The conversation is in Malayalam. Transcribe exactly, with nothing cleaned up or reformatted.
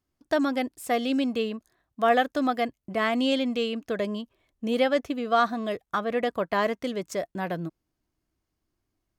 മൂത്തമകൻ സലിമിന്റെയും വളർത്തുമകൻ ഡാനിയലിന്റെയും തുടങ്ങി നിരവധി വിവാഹങ്ങൾ അവരുടെ കൊട്ടാരത്തിൽ വെച്ച് നടന്നു.